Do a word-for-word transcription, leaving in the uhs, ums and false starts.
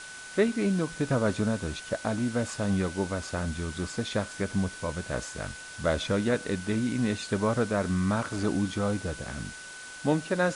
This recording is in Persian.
وی به این نکته توجه نداشت که علی و سانیاگو و سن جوزو سه شخصیت متفاوت هستند و شاید عده‌ای این اشتباه را در مغز او جای داده‌اند. ممکن است